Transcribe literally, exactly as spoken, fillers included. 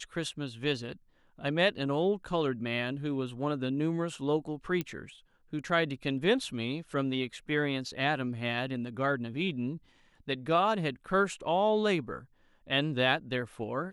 Christmas visit, I met an old colored man who was one of the numerous local preachers who tried to convince me from the experience Adam had in the Garden of Eden that God had cursed all labor and that, therefore,